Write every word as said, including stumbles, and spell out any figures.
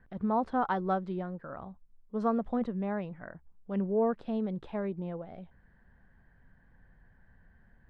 At Malta I loved a young girl, was on the point of marrying her, when war came and carried me away.